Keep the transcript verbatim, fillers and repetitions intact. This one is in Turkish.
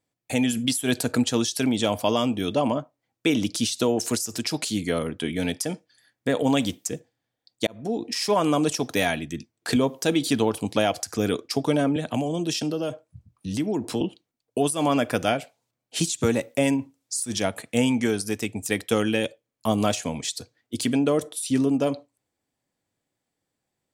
henüz bir süre takım çalıştırmayacağım falan diyordu ama belli ki işte o fırsatı çok iyi gördü yönetim ve ona gitti. Ya bu şu anlamda çok değerli değil. Klopp tabii ki Dortmund'la yaptıkları çok önemli ama onun dışında da Liverpool o zamana kadar hiç böyle en sıcak, en gözde teknik direktörle anlaşmamıştı. iki bin dört yılında